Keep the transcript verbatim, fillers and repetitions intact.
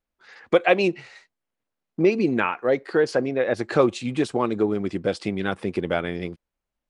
But I mean, maybe not, right, Chris? I mean, as a coach, you just want to go in with your best team. You're not thinking about anything